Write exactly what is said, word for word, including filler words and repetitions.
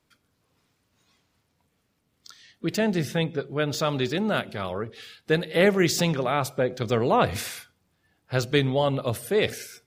We tend to think that when somebody's in that gallery, then every single aspect of their life has been one of faith.